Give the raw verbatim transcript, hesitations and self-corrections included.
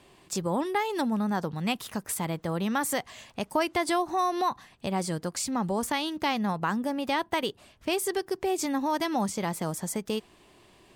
一部オンラインのものなどもね企画されております。えこういった情報もえラジオ徳島防災委員会の番組であったり Facebook ページの方でもお知らせをさせて